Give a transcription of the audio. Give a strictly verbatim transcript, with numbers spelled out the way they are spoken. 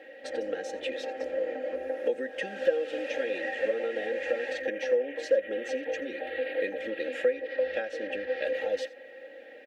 Boston, Massachusetts. Over two thousand trains run on Amtrak's controlled segments each week, including freight, passenger, and high-speed.